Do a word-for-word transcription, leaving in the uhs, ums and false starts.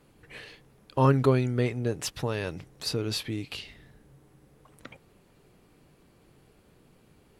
ongoing maintenance plan, so to speak.